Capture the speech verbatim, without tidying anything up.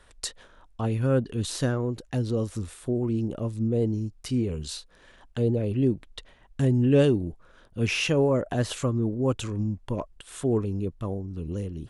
I heard a sound as of the falling of many tears, and I looked, and lo, a shower as from a watering pot falling upon the lily.